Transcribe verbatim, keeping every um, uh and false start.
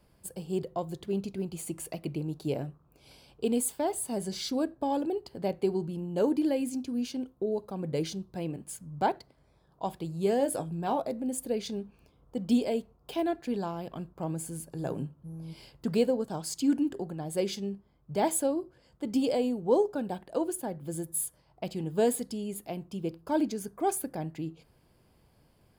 ahead of the twenty twenty-six academic year. N S F A S has assured Parliament that there will be no delays in tuition or accommodation payments, but after years of maladministration, the D A cannot rely on promises alone. Mm. Together with our student organisation, DASO, the D A will conduct oversight visits at universities and T V E T colleges across the country